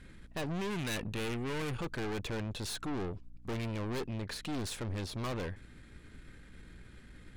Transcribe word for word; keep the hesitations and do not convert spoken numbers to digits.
At noon that day, Roy Hooker returned to school, bringing a written excuse from his mother.